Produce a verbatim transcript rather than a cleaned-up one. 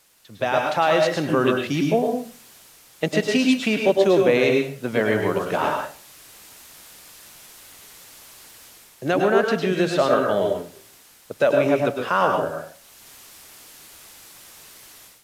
to baptize converted people, and to teach people to obey the very word of God. And that we're not to do this on our own, but that we have the power